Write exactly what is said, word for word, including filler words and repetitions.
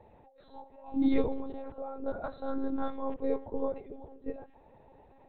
Iyo Umunyarwanda asanze nta mpamvu yo kuba mu nzira